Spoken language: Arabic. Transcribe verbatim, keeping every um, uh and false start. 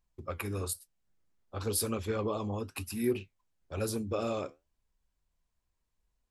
يبقى كده يا اسطى. اخر سنه فيها بقى مواد كتير، فلازم بقى